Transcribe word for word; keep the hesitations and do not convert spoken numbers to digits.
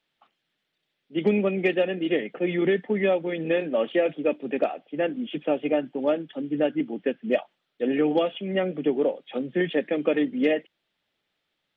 미군 관계자는 이래 그 이유를 포기하고 있는 러시아 기갑 부대가 지난 이십사 시간 동안 전진하지 못했으며 연료와 식량 부족으로 전술 재평가를 위해